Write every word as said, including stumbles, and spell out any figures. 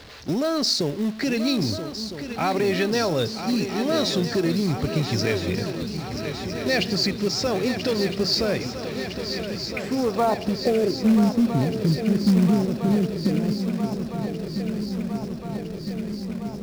Lançam um caralhinho, abrem a janela e lançam um caralhinho para quem quiser ver. Nesta situação, então no passeio, pessoa vai aplicar um